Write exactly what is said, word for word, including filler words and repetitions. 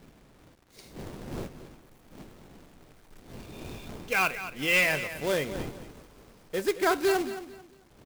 Got it. Yeah, the fling. Is it goddamn?